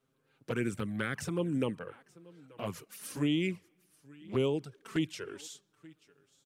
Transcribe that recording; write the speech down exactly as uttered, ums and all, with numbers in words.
but it is the maximum number of free-willed creatures